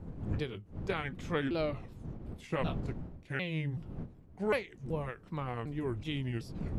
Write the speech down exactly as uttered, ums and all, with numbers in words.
did a damn trailer shot the game. Great work, man. You're a genius.